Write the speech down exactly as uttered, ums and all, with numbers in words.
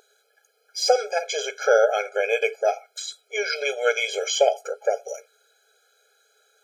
Some patches occur on granitic rocks, usually where these are soft or crumbling.